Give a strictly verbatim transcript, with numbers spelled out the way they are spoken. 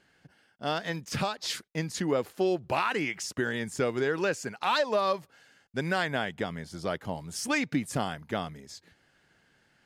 uh, and touch into a full body experience over there. Listen, I love the night-night gummies, as I call them, the sleepy time gummies.